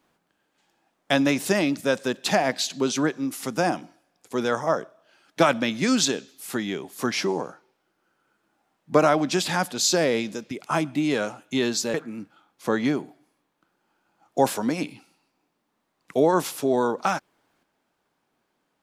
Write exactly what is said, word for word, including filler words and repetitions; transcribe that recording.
And they think that the text was written for them, for their heart. God may use it for you, for sure. But I would just have to say that the idea is that it's written for you, or for me, or for us.